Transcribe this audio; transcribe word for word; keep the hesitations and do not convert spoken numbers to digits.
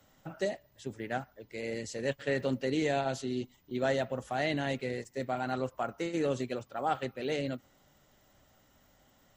sufrirá. El que se deje de tonterías y, y vaya por faena y que esté para ganar los partidos y que los trabaje y pelee y no